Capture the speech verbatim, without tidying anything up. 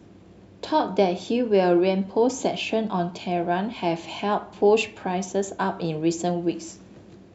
talk that he will reimpose sanctions on Tehran have helped push prices up in recent weeks